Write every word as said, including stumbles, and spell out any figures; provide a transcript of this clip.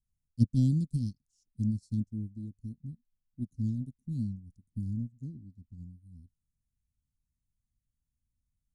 Upon the couch in the center of the apartment reclined a queen with a crown of gold upon her head.